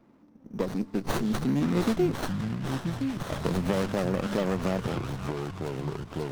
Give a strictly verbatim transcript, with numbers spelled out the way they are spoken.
doesn't, it seems to me that it is. That was very clever, clever, clever, very clever, clever.